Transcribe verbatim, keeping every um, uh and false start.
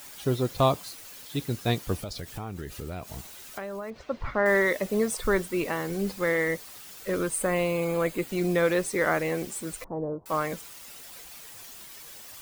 Scherzer talks. She can thank Professor Condrey for that one. I liked the part, I think it was towards the end, where it was saying, like, if you notice your audience is kind of falling